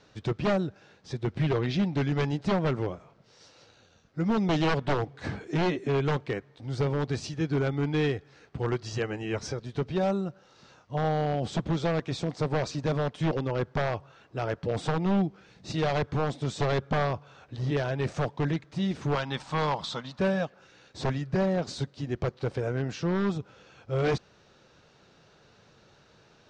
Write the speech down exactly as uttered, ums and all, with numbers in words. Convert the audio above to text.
utopial, c'est depuis l'origine de l'humanité, on va le voir. Le monde meilleur donc, et, et l'enquête. Nous avons décidé de la mener pour le dixième anniversaire d'Utopial, en se posant la question de savoir si d'aventure on n'aurait pas la réponse en nous, si la réponse ne serait pas liée à un effort collectif ou à un effort solitaire, solidaire, ce qui n'est pas tout à fait la même chose. Euh,